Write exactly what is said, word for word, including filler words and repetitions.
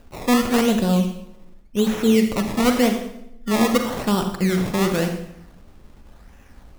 Some time ago, received a hundred rabbit shot in the shoulder.